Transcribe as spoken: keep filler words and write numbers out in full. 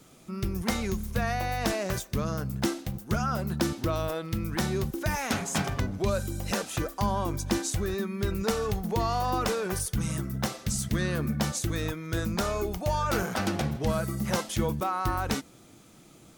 Real fast, run, run, run real fast. What helps your arms swim in the water? Swim, swim, swim in the water. What helps your body